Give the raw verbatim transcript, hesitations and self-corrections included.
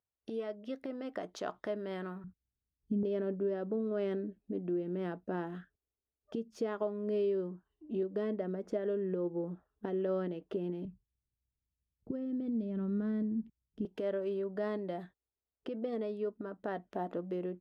I agiki me kacokke meno i nino dwe abongwen me dwe me apar kicako ngeyo Uganda macalo lobo ma lone kene kwe me nino man kiketo i Uganda ki bene yup mapat pat obedo